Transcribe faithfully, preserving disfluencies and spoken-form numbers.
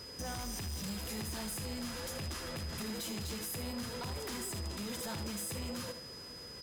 Ne güzelsin, gül çiçeksin, ay bir tanesin.